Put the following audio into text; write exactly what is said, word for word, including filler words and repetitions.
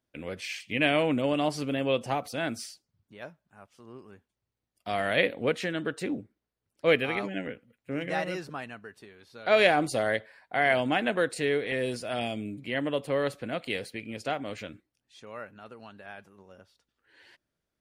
in which, you know, no one else has been able to top since. Yeah, absolutely. All right. What's your number two? Oh, wait, did I get uh, my number? Did I that number is two? My number two. So. Oh, yeah, I'm sorry. All right, well, my number two is um, Guillermo del Toro's Pinocchio, speaking of stop motion. Sure, another one to add to the list.